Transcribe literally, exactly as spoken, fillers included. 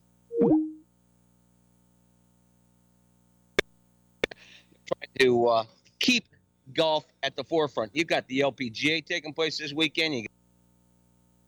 Trying to uh, keep golf at the forefront. You've got the L P G A taking place this weekend. You